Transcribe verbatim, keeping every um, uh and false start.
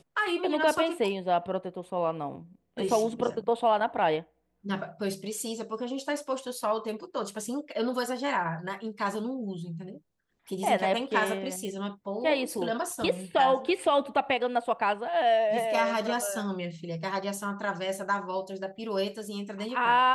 Aí, Eu menina, nunca só que pensei em usar protetor solar, não. Eu só uso precisa. protetor solar na praia. Na- pois precisa, porque a gente tá exposto ao sol o tempo todo. Tipo assim, eu não vou exagerar, né? Em casa eu não uso, entendeu? Porque dizem É, que né? até em casa Porque. precisa, mas Que é pô, isso? Que esculhambação. Em sol, casa. que sol tu tá pegando na sua casa? Diz que é a É, pra- radiação, minha filha, que a radiação atravessa, dá voltas, dá piruetas e entra dentro de casa.